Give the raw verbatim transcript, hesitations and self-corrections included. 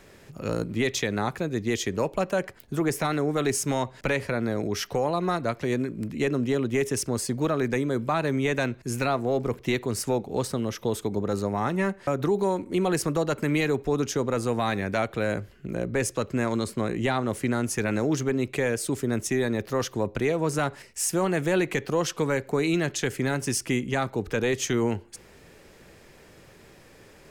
dječje naknade, dječji doplatak. S druge strane uveli smo prehrane u školama, dakle jednom dijelu djece smo osigurali da imaju barem jedan zdrav obrok tijekom svog osnovnoškolskog obrazovanja. Drugo, imali smo dodatne mjere u području obrazovanja, dakle besplatne, odnosno javno financirane udžbenike, sufinanciranje troškova prijevoza, sve one velike troškove koje inače financijski jako opterećuju